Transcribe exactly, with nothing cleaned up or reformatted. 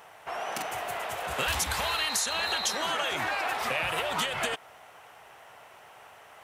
That's caught inside the twenty. And he'll get this.